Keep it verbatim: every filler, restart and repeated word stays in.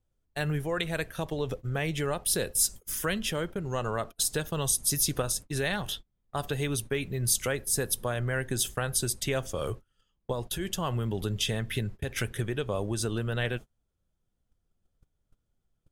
And we've already had a couple of major upsets. French Open runner-up Stefanos Tsitsipas is out after he was beaten in straight sets by America's Frances Tiafoe, while two-time Wimbledon champion Petra Kvitova was eliminated.